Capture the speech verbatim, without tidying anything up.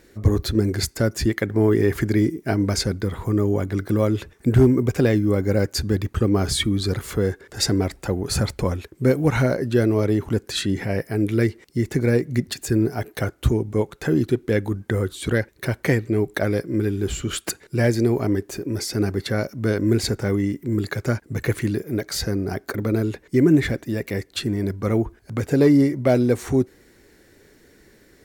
ብሩት መንግስታት የቀድሞው የኢፌዴሪ አምባሳደር ሆነው አገልግለዋል። እንዲሁም በተለያዩ ሀገራት በዲፕሎማሲው ዘርፍ ተሰማርተው ሰርተዋል። በወርሃ ጃንዋሪ ሁለት ሺህ ሃያ አንድ ላይ የትግራይ ግጭትን አካቶ በወቅታዊ የኢትዮጵያ ጉዳዮች ዙሪያ ካካሄድነው ቃለ ምልልስ ውስጥ ለያዝነው ዓመት መሰናበቻ በምልሰታዊ ምልከታ በከፊል ነቅሰን አቅርበናል። የመነሻ ጥያቄያችን የነበረው በተለይ ባለፉት